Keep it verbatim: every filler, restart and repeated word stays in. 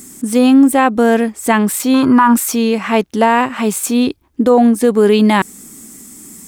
जें जाबोर जांसि नांसि हायद्ला हायसि दं जोबोरैना।